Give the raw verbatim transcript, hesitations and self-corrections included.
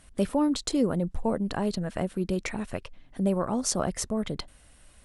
They formed, too, an important item of everyday traffic, and they were also exported.